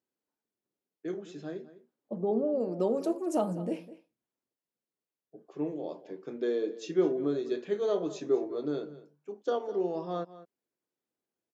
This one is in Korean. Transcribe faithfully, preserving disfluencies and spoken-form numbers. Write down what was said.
일곱 시 사이? 어, 너무 너무 조금 자는데? 어, 그런 것 같아. 근데 집에 오면 이제 퇴근하고 집에 오면은 쪽잠으로 한